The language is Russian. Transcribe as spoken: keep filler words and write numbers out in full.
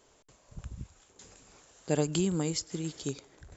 дорогие мои старики